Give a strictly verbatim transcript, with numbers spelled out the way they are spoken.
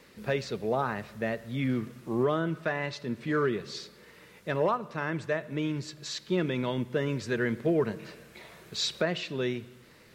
pace of life that you run fast and furious. And a lot of times that means skimming on things that are important, especially